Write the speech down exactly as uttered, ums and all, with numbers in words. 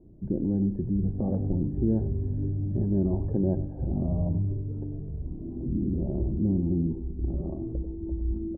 getting ready to do the solder points here, and then I'll connect um, the uh, main lead. Uh,